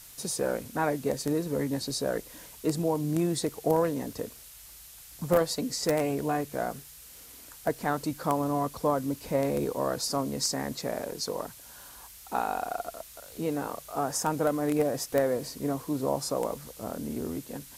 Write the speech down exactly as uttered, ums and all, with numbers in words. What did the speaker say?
necessary, not I guess, it is very necessary, is more music-oriented. Versing, say, like a, a County Cullen or a Claude McKay or a Sonia Sanchez or, uh, you know, uh, Sandra Maria Esteves, you know, who's also of uh, New Eurekan.